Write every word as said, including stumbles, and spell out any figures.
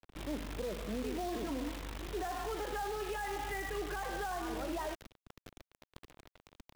Спроси. Боже мой, да откуда же оно явится, это указание?